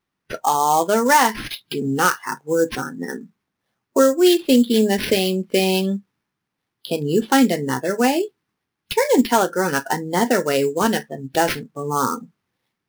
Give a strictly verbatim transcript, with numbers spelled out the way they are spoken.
All the rest do not have words on them. Were we thinking the same thing? Can you find another way? Turn and tell a grown-up another way one of them doesn't belong.